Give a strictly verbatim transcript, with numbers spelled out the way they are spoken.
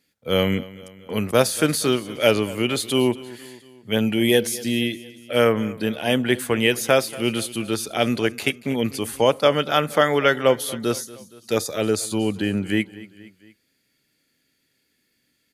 Ähm, und was findest du also, würdest du, wenn du jetzt die ähm, den Einblick von jetzt hast, würdest du das andere kicken und sofort damit anfangen oder glaubst du, dass das alles so den Weg